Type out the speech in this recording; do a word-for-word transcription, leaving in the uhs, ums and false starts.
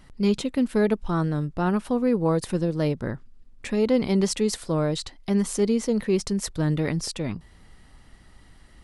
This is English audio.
Nature conferred upon them bountiful rewards for their labor. Trade and industries flourished, and the cities increased in splendor and strength.